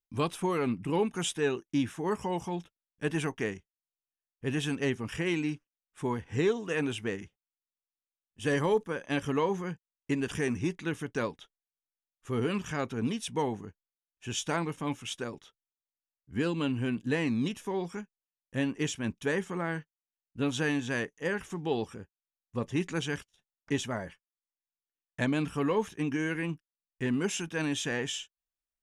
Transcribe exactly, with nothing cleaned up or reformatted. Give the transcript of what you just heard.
Wat voor een droomkasteel I voorgoochelt, het is oké. Okay. Het is een evangelie voor heel de N S B. Zij hopen en geloven in hetgeen Hitler vertelt. Voor hun gaat er niets boven. Ze staan ervan versteld. Wil men hun lijn niet volgen en is men twijfelaar, dan zijn zij erg verbolgen. Wat Hitler zegt, is waar. En men gelooft in Göring, in Mussert en in Sijs,